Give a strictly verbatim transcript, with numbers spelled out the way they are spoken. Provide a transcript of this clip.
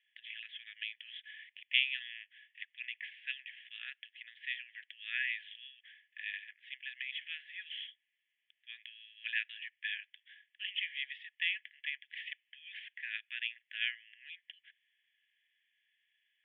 de relacionamentos que tenham é, conexão de fato, que não sejam virtuais ou é, simplesmente vazios quando olhados de perto. A gente vive esse tempo, um tempo que se busca aparentar muito.